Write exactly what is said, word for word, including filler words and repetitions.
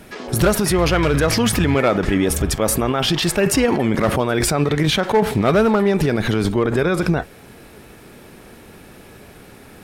Здравствуйте, уважаемые радиослушатели, мы рады приветствовать вас на нашей частоте. У микрофона Александр Гришаков. На данный момент я нахожусь в городе Резекне.